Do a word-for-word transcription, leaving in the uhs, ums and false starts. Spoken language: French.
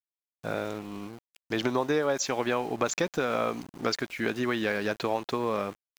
Euh, mais je me demandais ouais, si on revient au basket, euh, parce que tu as dit oui, il y, y a Toronto euh,